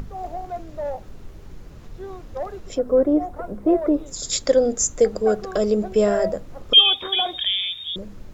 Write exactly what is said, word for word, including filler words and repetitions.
фигурист две тысячи четырнадцатый год олимпиада